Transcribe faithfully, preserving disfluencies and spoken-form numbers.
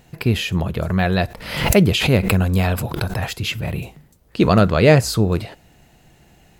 és magyar mellett. Egyes helyeken a nyelvoktatást is veri. Ki van adva a jelszó, hogy